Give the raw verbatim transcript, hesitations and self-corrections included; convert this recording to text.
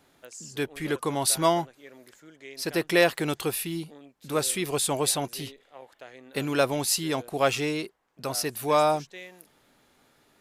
Depuis le commencement, c'était clair que notre fille doit suivre son ressenti. Et nous l'avons aussi encouragée dans cette voie